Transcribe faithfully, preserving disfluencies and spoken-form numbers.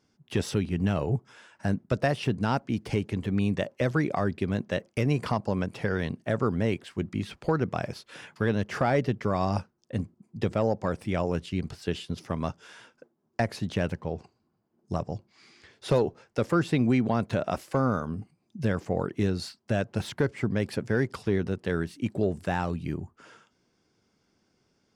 just so you know. And but that should not be taken to mean that every argument that any complementarian ever makes would be supported by us. We're going to try to draw and develop our theology and positions from a exegetical level. So the first thing we want to affirm, therefore, is that the Scripture makes it very clear that there is equal value